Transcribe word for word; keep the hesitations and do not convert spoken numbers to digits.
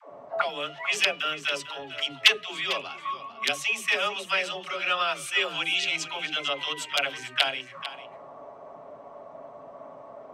Cauã e Zé Dantas com Quinteto Viola. E assim encerramos mais um programa Acervo Origens, convidando a todos para visitarem